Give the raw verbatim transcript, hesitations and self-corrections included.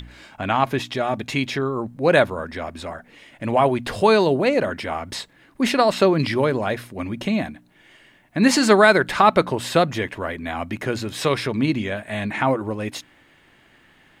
an office job, a teacher, or whatever our jobs are. And while we toil away at our jobs, we should also enjoy life when we can. And this is a rather topical subject right now because of social media and how it relates.